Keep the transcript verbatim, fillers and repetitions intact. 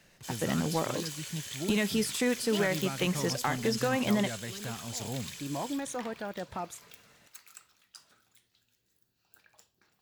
happen in the world. You know, he's true to where he thinks his arc is going, and then it...